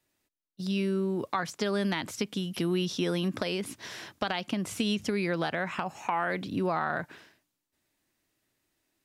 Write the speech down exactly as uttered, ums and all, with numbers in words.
you are still in that sticky, gooey healing place, but I can see through your letter how hard you are